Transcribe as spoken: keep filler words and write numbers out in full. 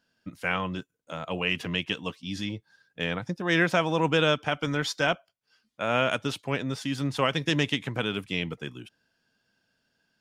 found uh, a way to make it look easy. And I think the Raiders have a little bit of pep in their step uh, at this point in the season. So I think they make it a competitive game, but they lose.